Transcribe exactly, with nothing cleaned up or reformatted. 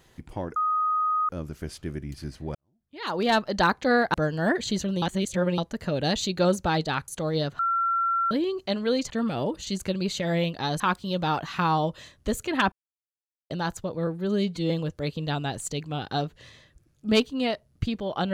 part of the festivities as well. Yeah, we have a Doctor Berner. She's from the Southeast Germany, South Dakota. She goes by Doc Story of and really Doctor Mo. She's going to be sharing us, talking about how this can happen. And that's what we're really doing with breaking down that stigma of making it people understand